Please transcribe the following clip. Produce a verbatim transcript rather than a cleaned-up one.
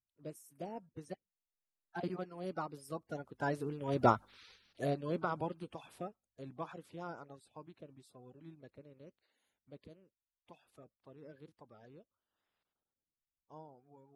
بس ده بالذات. ايوه نويبع بالظبط، انا كنت عايز اقول نويبع. آه، نويبع برضو تحفة. البحر فيها، انا اصحابي كانوا بيصوروا لي المكان هناك، مكان تحفة بطريقة غير طبيعية. اه.